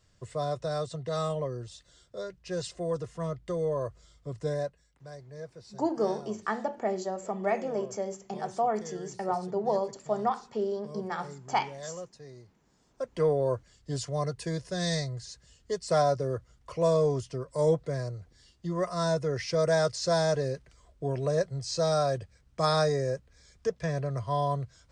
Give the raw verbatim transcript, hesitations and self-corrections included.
for five thousand dollars uh, just for the front door of that magnificent Google house. Is under pressure from regulators and authorities around the world for not paying enough tax. Reality. A door is one of two things. It's either closed or open. You are either shut outside it or let inside by it, depending on